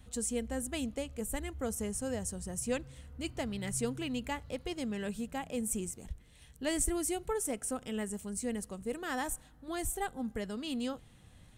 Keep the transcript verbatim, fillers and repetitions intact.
ochocientos veinte que están en proceso de asociación, dictaminación clínica epidemiológica en CISBER. La distribución por sexo en las defunciones confirmadas muestra un predominio